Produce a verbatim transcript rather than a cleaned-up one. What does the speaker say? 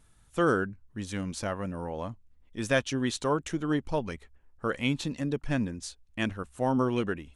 Third, resumed Savonarola, is that you restore to the Republic her ancient independence and her former liberty.